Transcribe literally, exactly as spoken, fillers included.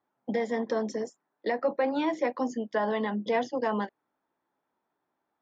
Desde entonces, la compañía se ha concentrado en ampliar su gama de